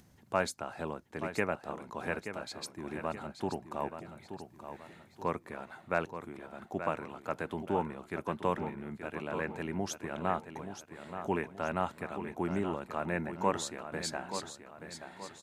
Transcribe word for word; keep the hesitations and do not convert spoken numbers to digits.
Paistaa heloitteli kevätaurinko hertaisesti yli vanhan Turun kaupungin, korkean, välkkyilevän kuparilla katetun tuomiokirkon tornin ympärillä lenteli mustia naakkoja, kuljettaen ahkerammin kuin milloinkaan ennen korsia pesäänsä.